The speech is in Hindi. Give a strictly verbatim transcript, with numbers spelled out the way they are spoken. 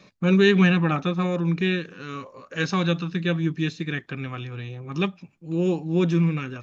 मैं उनको एक महीना पढ़ाता था और उनके अ, ऐसा हो जाता था कि अब यूपीएससी क्रैक करने वाली हो रही है, मतलब वो वो जुनून आ जाता